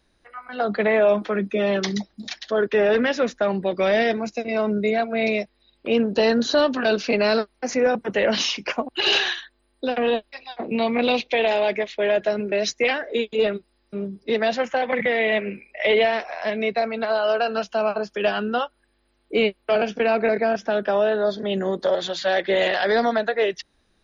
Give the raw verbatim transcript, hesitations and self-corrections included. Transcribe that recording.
No me lo creo porque, porque hoy me asusta un poco, ¿eh? Hemos tenido un día muy intenso, pero al final ha sido apoteósico. La verdad es que no, no me lo esperaba que fuera tan bestia y, y me ha asustado porque ella, Anita, mi nadadora, no estaba respirando y no ha respirado creo que hasta el cabo de dos minutos. O sea que ha habido un momento que he dicho,